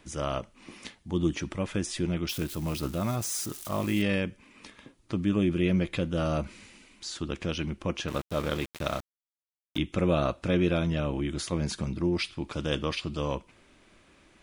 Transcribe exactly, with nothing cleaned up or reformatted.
za buduću profesiju nego što je to možda danas, ali je to bilo i vrijeme kada su, da kažem, i počela ta velika i prva previranja u jugoslovenskom društvu, kada je došlo do